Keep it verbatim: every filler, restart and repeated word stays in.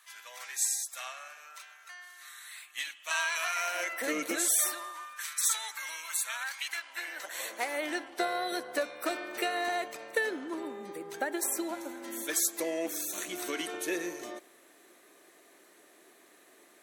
Dans les stades, il paraît que dessous son gros habit de pur, elle porte coquettement des bas de soie, veston frivolité.